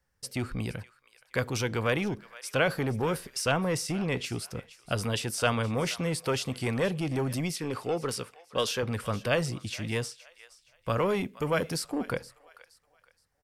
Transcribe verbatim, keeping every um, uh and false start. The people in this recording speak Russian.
стих мира. Как уже говорил, страх и любовь – самое сильное чувство, а значит, самые мощные источники энергии для удивительных образов, волшебных фантазий и чудес. Порой бывает и скука.